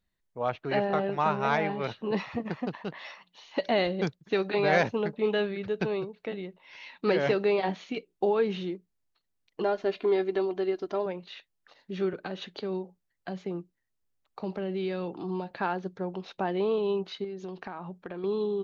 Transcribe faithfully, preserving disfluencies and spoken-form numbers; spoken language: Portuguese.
Eu acho que eu ia ficar É, com eu uma também raiva, acho, né? É, se eu né? ganhasse no fim da vida, eu também ficaria. Mas se É. eu ganhasse hoje, nossa, acho que minha vida mudaria totalmente. Juro, acho que eu, assim, compraria uma casa para alguns parentes, um carro para mim,